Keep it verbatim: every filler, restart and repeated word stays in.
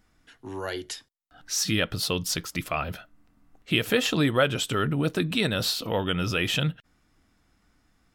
Right. See episode sixty-five. He officially registered with the Guinness organization